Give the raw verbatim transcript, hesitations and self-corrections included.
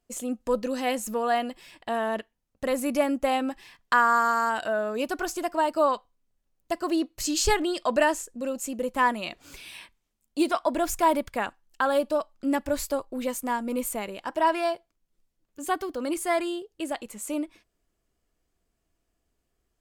myslím, podruhé zvolen uh, prezidentem a uh, je to prostě taková jako takový příšerný obraz budoucí Británie. Je to obrovská debka, ale je to naprosto úžasná minisérie. A právě za touto minisérií i za It's a Sin